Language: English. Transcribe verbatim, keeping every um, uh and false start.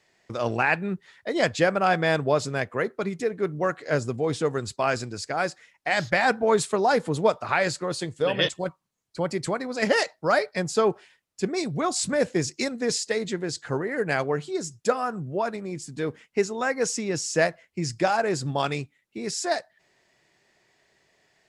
Aladdin. And yeah, Gemini Man wasn't that great, but he did a good work as the voiceover in Spies in Disguise. And Bad Boys for Life was what? The highest grossing film in twenty twenty was a hit, right? And so to me, Will Smith is in this stage of his career now where he has done what he needs to do. His legacy is set. He's got his money. He is set.